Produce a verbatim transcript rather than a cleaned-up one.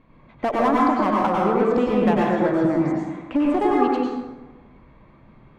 that wants to help our real estate investor listeners consider reaching